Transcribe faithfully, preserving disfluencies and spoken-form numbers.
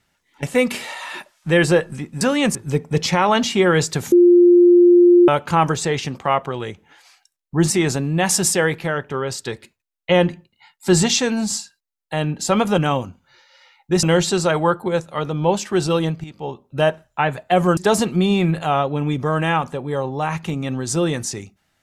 I think there's a the, resilience. The, the challenge here is to f a conversation properly. Resiliency is a necessary characteristic, and physicians and some of the known, this nurses I work with are the most resilient people that I've ever. It doesn't mean uh, when we burn out that we are lacking in resiliency.